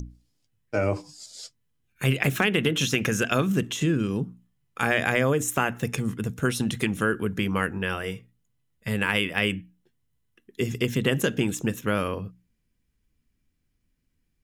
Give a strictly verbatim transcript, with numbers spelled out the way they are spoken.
So I, I find it interesting because of the two, I, I always thought the the person to convert would be Martinelli, and I, I if if it ends up being Smith Rowe,